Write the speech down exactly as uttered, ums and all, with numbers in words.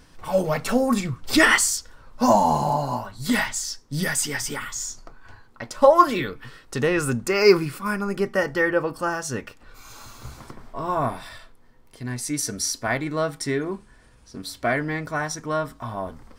Oh, I told you. Yes. Oh, yes. Yes, yes, yes. I told you. Today is the day we finally get that Daredevil Classic. Oh, can I see some Spidey love too? Some Spider-Man Classic love? Oh,